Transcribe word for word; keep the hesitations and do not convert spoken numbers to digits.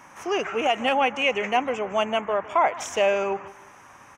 fluke. We had no idea their numbers are one number apart. So